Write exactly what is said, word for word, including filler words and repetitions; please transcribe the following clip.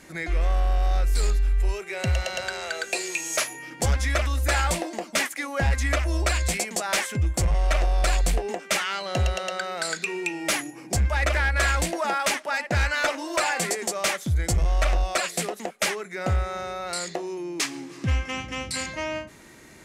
Negócios forgando. Bonde do Zé U, whisky Red Bull, debaixo do copo, malandro. O pai tá na rua, o pai tá na lua. Negócios, negócios forgando.